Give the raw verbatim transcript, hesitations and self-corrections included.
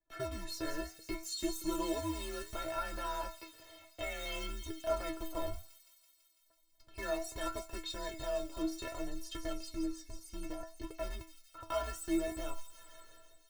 Producer, it's just little me with my iMac and a microphone. Here, I'll snap a picture right now and post it on Instagram so you guys can see that. Honestly, right now.